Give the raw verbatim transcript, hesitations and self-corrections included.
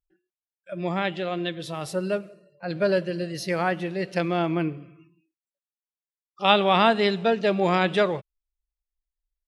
مهاجر النبي صلى الله عليه وسلم البلد الذي سيهاجر إليه تماما. قال: وهذه البلدة مهاجره